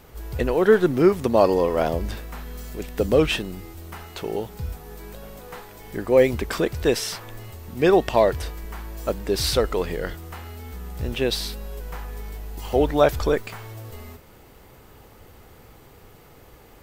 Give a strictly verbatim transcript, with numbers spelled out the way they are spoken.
In order to move the model around with the motion tool, you're going to click this middle part of this circle here and just hold left click